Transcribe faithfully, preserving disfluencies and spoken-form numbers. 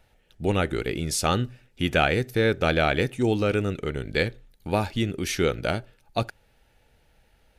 Buna göre insan, hidayet ve dalalet yollarının önünde, vahyin ışığında,